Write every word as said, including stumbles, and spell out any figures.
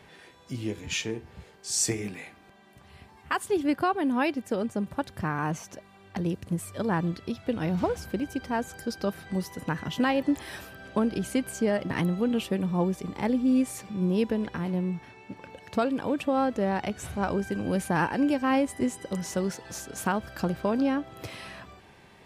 irische Seele. Herzlich willkommen heute zu unserem Podcast Erlebnis Irland. Ich bin euer Host Felicitas. Christoph muss das nachher schneiden und ich sitze hier in einem wunderschönen Haus in Allihies neben einem tollen Autor, der extra aus den U S A angereist ist, aus South California.